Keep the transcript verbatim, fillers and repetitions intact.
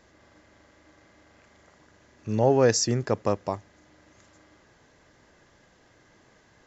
новая свинка пеппа